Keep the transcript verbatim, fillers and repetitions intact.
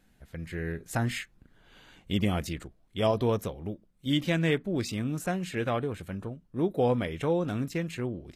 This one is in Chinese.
百分之三十。一定要记住，要多走路，一天内步行三十到六十分钟。如果每周能坚持五